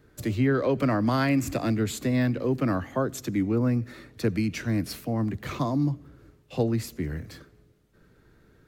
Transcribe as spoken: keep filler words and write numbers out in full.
to hear, open our minds to understand, open our hearts to be willing to be transformed. Come, Holy Spirit.